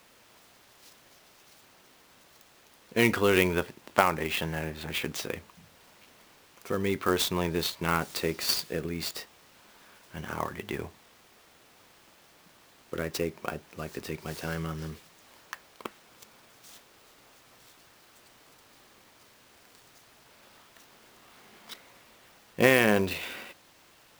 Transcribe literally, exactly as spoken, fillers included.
Including the foundation, that is, I should say. For me personally, this knot takes at least an hour to do. But I take, I like to take my time on them. And